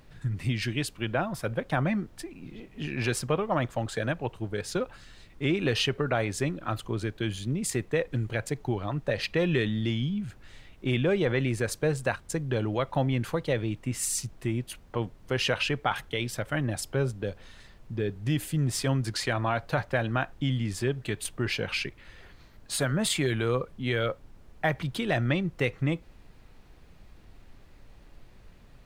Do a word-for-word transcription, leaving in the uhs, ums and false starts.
des jurisprudences, ça devait quand même... Je ne sais pas trop comment ils fonctionnaient pour trouver ça. Et le shepherdizing, en tout cas aux États-Unis, c'était une pratique courante. Tu achetais le livre et là, il y avait les espèces d'articles de loi, combien de fois qui avaient été cités. Tu peux chercher par case. Ça fait une espèce de, de définition de dictionnaire totalement illisible que tu peux chercher. Ce monsieur-là, il a appliqué la même technique